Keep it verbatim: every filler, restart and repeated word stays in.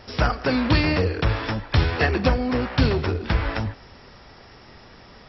Something weird, and it don't look good.